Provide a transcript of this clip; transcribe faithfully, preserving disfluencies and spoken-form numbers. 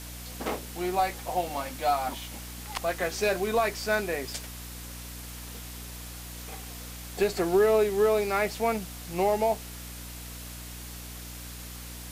We like, oh my gosh. Like I said, we like Sundays. Just a really, really nice one. Normal.